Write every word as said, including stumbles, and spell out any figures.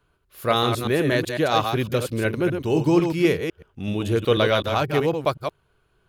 France نے match کے آخری دس منٹ میں دو گول کیے۔ مجھے تو لگا تھا کہ وہ پک